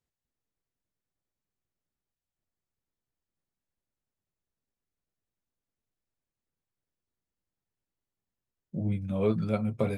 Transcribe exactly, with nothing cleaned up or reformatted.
Uy, no, la- me parece